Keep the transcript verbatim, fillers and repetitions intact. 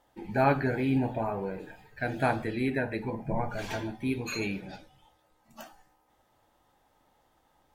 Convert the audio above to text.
Doug Reno Powell, cantante leader del gruppo rock alternativo Cave.